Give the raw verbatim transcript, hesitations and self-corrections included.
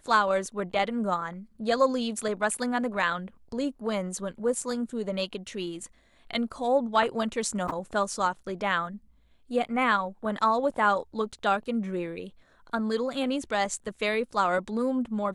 flowers were dead and gone, yellow leaves lay rustling on the ground, bleak winds went whistling through the naked trees, and cold white winter snow fell softly down. Yet now, when all without looked dark and dreary, on little Annie's breast the fairy flower bloomed more